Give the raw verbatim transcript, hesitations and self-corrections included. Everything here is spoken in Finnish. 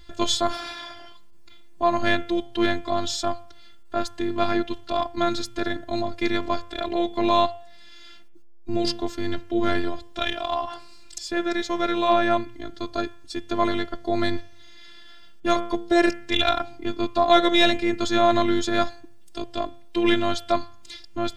tuossa vanhojen tuttujen kanssa. Päästiin vähän jututtaa Manchesterin omaa kirjanvaihtaja Loukolaa, Muscofin puheenjohtajaa Severi Soverilaa ja, ja tota, sitten Valioliiga.comin Jaakko Perttilää. Ja tota, aika mielenkiintoisia analyysejä tota, tuli noista, noista